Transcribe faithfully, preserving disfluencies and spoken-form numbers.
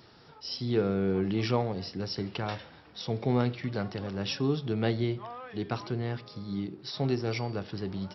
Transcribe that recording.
Si euh, les gens, et là c'est le cas, sont convaincus de l'intérêt de la chose, de mailler les partenaires qui sont des agents de la faisabilité